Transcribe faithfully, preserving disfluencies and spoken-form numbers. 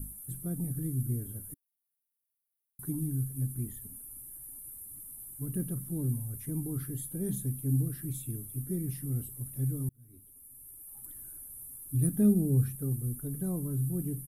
бесплатных ликбезах, в книгах написано. Вот эта формула. Чем больше стресса, тем больше сил. Теперь еще раз повторю алгоритм. Для того, чтобы, когда у вас будет